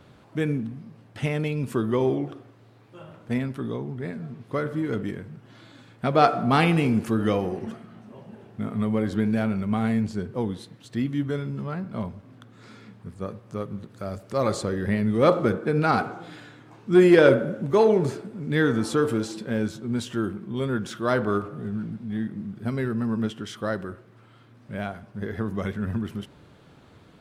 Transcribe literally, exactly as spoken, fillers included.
been panning for gold? Pan for gold? Yeah, quite a few of you. How about mining for gold? No, nobody's been down in the mines. Oh, Steve, you've been in the mine? Oh, I thought, thought, I thought I saw your hand go up, but not. The uh, gold near the surface, as Mister Leonard Schreiber, you, how many remember Mister Schreiber? Yeah, everybody remembers Mister